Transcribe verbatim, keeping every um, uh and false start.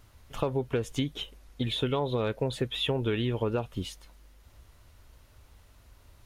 Travaux plastiques, il se lance dans la conception de livres d'artistes.